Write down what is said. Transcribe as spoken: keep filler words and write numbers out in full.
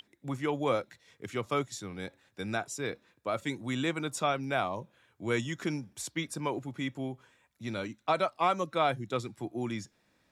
with your work, if you're focusing on it, then that's it. But I think we live in a time now where you can speak to multiple people. You know, I don't, I'm a guy who doesn't put all these